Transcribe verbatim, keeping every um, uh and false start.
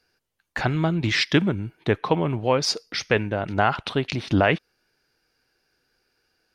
Kann man die Stimmen der Common Voice Spender nachträglich leicht